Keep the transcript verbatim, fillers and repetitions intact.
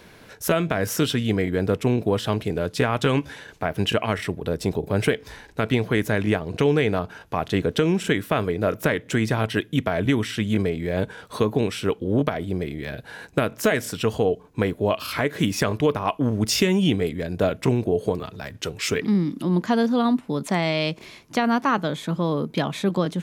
三百四十亿美元的中国商品的加征百分之二十五的进口关税，那并会在两周内呢把这个征税范围呢再追加至一百六十亿美元，合共是五百亿美元。那在此之后，美国还可以向多达五千亿美元的中国货呢来征税。嗯，我们看到特朗普在加拿大的时候表示过，就是